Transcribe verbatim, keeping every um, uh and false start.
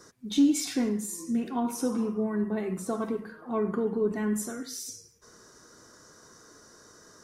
G-strings may also be worn by exotic or go-go dancers.